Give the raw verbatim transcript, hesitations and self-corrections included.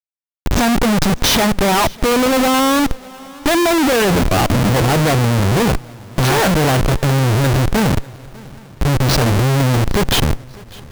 something to check out for a little while, then maybe there is a problem. But I'd rather not do it. Sure. I feel like it's a really thing. People say,